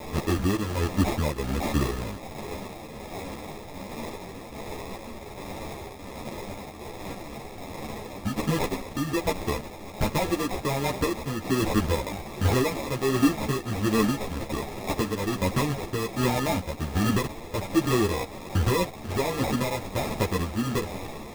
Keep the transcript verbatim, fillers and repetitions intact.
Проверенная вкусняшка населения. Информация. Показывает, что она точно еще всегда. Изолация боевица из его личности, что говорит о том, что и она, как и Зиндер, почти для Ира. Идет, взял на себя рассказ, который Зиндер